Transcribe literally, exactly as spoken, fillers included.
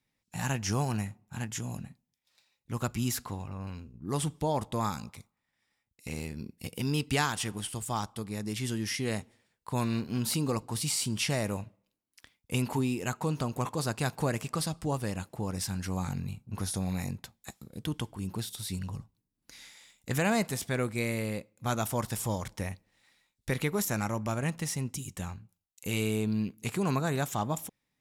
E ha ragione, ha ragione. Lo capisco, lo, lo supporto anche. E, e, e mi piace questo fatto che ha deciso di uscire con un singolo così sincero e in cui racconta un qualcosa che ha a cuore. Che cosa può avere a cuore San Giovanni in questo momento? È tutto qui, in questo singolo. E veramente spero che vada forte forte, perché questa è una roba veramente sentita e, e che uno magari la fa, va